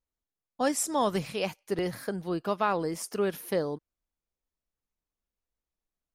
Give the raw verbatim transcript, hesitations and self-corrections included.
Oes modd i chi edrych yn fwy gofalus drwy'r ffilm?